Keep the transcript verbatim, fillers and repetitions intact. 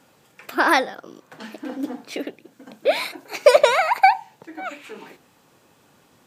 Bottom. Judy. Take a picture, Mike.